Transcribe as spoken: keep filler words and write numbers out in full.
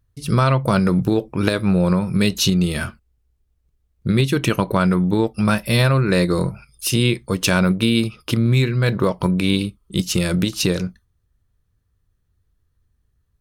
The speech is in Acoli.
Mic maro kwano buk leb munu me cinia. Mic otiko kwano buk ma en olego ci ocanogi ki mil me dwokogi I ceng abicel.